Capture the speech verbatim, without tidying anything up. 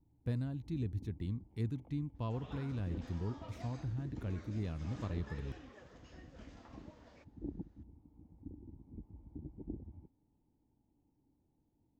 Penalty ലഭിച്ച team എതിർ team power പ്ലേയിലായിരിക്കുമ്പോൾ short hand കളിക്കുകയാണെന്ന് പറയപ്പെടുന്നു.